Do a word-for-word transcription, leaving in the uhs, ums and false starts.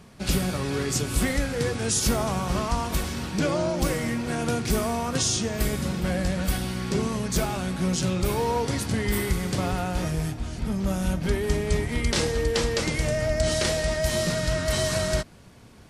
Can erase a feeling that's strong. No way you're never gonna shake me. Ooh, darling, cause you'll always be my, my baby.